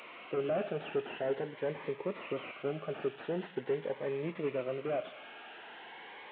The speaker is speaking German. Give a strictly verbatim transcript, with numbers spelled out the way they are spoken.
Der Leistungsschutzschalter begrenzt den Kurzschlussstrom konstruktionsbedingt auf einen niedrigeren Wert.